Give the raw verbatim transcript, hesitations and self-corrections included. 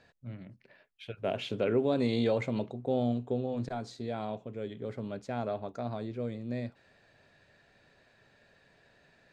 嗯，是的，是的。如果你有什么公共公共假期啊，或者有有什么假的话，刚好一周以内